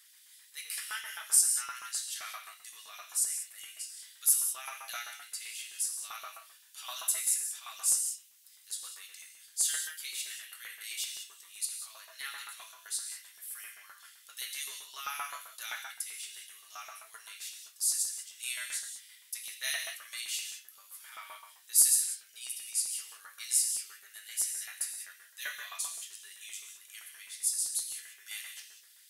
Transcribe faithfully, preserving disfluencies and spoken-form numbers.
They kind of have a synonymous job. They do a lot of the same things, but it's a lot of documentation. It's a lot of politics and policy is what they do. Certification and accreditation is what they used to call it. Now they call it risk management framework, but they do a lot of documentation. They do a lot of coordination with the system engineers to get that information of how the system needs to be secure or is secure, and then they send that to their, their boss, which is the, usually the information system security manager.